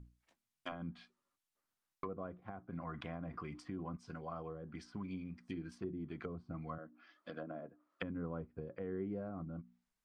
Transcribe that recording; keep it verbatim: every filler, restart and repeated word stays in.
And it would like happen organically too once in a while, where I'd be swinging through the city to go somewhere, and then I'd enter like the area on the